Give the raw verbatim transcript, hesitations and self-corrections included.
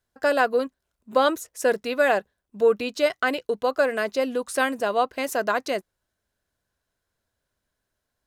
ताका लागून बम्प्स सर्तीवेळार बोटींचें आनी उपकरणांचें लुकसाण जावप हें सदाचेंच.